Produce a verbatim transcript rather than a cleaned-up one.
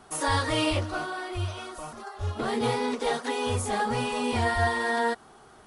صغير ونلتقي سويا.